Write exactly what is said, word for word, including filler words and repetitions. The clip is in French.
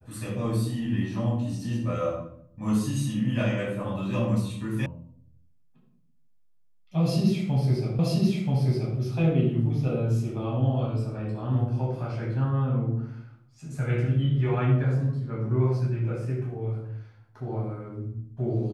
pousserait pas aussi les gens qui se disent, bah, moi aussi, si lui, il arrive à le faire en deux heures, moi aussi, je peux le faire. Ah si, je pense que ça, ah, si, je pense que ça pousserait, mais du coup, ça, c'est vraiment, euh, ça va être vraiment propre à chacun. Ou ça ça va être, il il y aura une personne qui va vouloir se dépasser pour, euh, pour, euh, pour